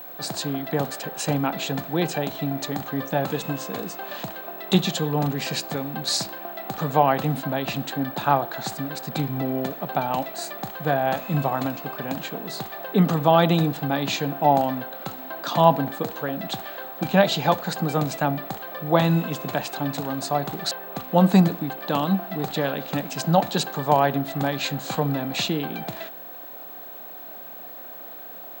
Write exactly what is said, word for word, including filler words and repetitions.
to be able to take the same action that we're taking to improve their businesses. Digital laundry systems provide information to empower customers to do more about their environmental credentials. In providing information on carbon footprint, we can actually help customers understand when is the best time to run cycles. One thing that we've done with J L A Connect is not just provide information from their machine,